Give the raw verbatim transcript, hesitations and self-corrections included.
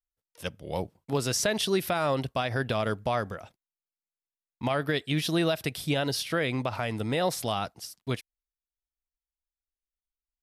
The, whoa. was essentially found by her daughter Barbara. Margaret usually left a key on a string behind the mail slot, which